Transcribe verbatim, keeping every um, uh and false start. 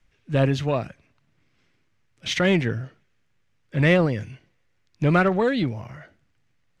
that is what? A stranger, an alien, no matter where you are.